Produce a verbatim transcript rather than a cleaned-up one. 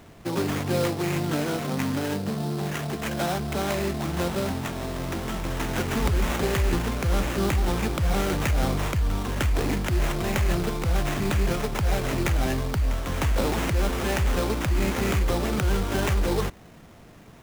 You wish that we never met, but act like we never. Cause you wish that if the costume on your parents' house, that you kissed me in the backseat of a taxi line. That was just sex, that was easy, but we meant that, that was